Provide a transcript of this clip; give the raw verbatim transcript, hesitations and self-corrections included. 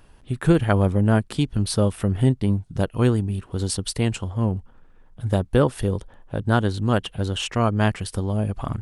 He could, however, not keep himself from hinting that Oileymead was a substantial home, and that Belfield had not as much as a straw mattress to lie upon.